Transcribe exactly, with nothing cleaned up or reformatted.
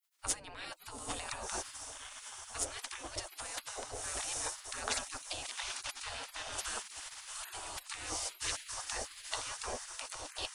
занимают поле рыбы. Знать проводит свое свободное время также в других специалистах назад. Не устраивают охоты. Летом, в будни,